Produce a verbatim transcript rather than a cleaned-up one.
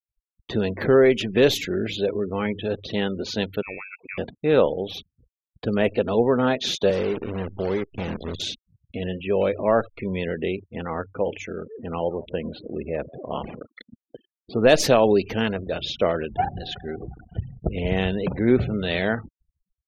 to encourage visitors that were going to attend the Symphony at Hills to make an overnight stay in Emporia, Kansas, and enjoy our community and our culture and all the things that we have to offer. So that's how we kind of got started in this group. And it grew from there.